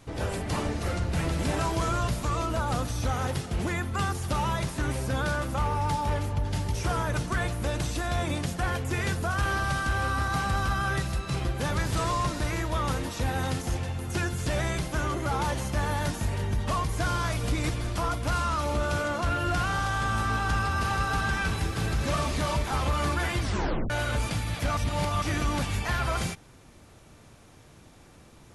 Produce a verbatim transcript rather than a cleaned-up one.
In a world full of strife, we must fight to survive. Try to break the chains that divide. There is only one chance to take the right stance. Hold tight, keep our power alive. Go, go, Power Rangers. Don't want you ever.